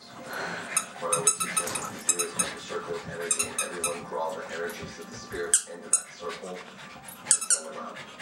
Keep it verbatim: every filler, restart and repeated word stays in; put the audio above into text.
What I was suggesting to do is make a circle of energy, and everyone draw the energy of the spirits into that circle and send them out.